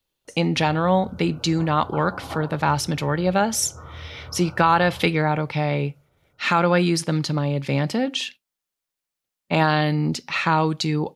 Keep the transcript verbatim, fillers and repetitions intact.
In general, they do not work for the vast majority of us. So you got to figure out, okay, how do I use them to my advantage? And how do